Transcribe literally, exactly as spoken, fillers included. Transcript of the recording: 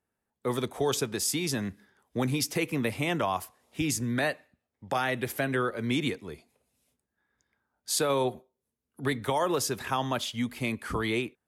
over the course of the season, when he's taking the handoff, he's met by a defender immediately. So regardless of how much you can create